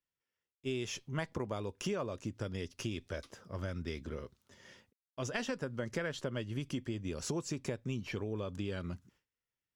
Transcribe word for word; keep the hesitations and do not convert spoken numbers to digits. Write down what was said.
és megpróbálok kialakítani egy képet a vendégről. Az esetedben kerestem egy Wikipédia szócikket, nincs rólad ilyen